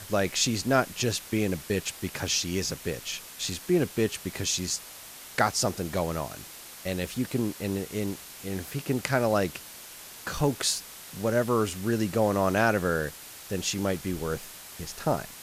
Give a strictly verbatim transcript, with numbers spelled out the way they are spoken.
Like, she's not just being a bitch because she is a bitch. She's being a bitch because she's got something going on. And if you can, and, and, and if he can kind of like coax whatever is really going on out of her, then she might be worth his time.